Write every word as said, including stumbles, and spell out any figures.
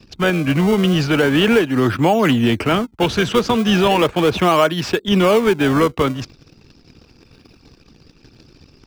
Semaine du nouveau ministre de la Ville et du Logement, Olivier Klein. Pour ses soixante-dix ans, la Fondation Aralis innove et développe un dispositif